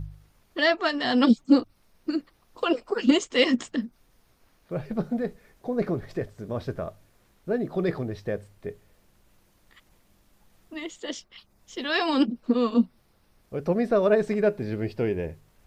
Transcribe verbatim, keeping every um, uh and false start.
フライパンであの、コネコネしたやつ。フライパンでコネコネしたやつ回してた？何コネコネしたやつって？ね、したし、白いものを、俺、富澤笑いすぎだって自分一人で。